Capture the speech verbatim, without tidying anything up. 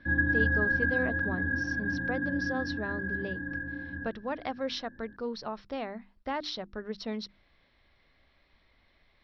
They go thither at once, and spread themselves round the lake. But whatever shepherd goes off there, that shepherd returns